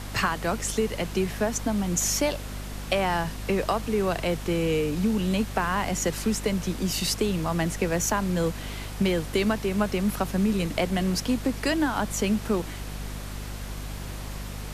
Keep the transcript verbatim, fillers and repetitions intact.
paradoks lidt, at det er først, når man selv er, øh, oplever, at øh, julen ikke bare er sat fuldstændig i system, og man skal være sammen med, med dem og dem og dem fra familien, at man måske begynder at tænke på,